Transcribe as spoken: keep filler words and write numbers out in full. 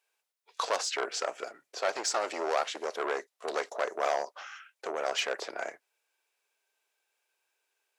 clusters of them. So I think some of you will actually be able to relate, relate quite well to what I'll share tonight.